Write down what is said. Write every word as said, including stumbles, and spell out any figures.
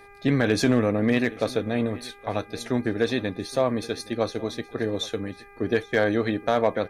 Kimmeli sõnul on ameeriklased näinud alates Trumpi presidendist saamisest igasuguseid kurioossumeid, kuid F B I juhi päevapealt